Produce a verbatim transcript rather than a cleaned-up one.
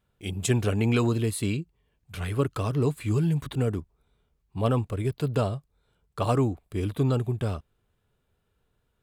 Engine రన్నింగ్లో వదిలేసి, driver కారులో ఫ్యూయల్ నింపుతున్నాడు. మనం పరిగెత్తొద్దా? కారు పేలుతుందనుకుంటా.